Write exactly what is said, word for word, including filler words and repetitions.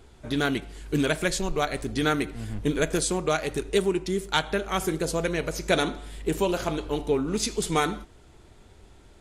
dynamique une réflexion doit être dynamique. Mm-hmm. Une réflexion doit être évolutive à telle enseigne que soo demee ba ci kanam il faut nga xam ne encore lu ci Ousmane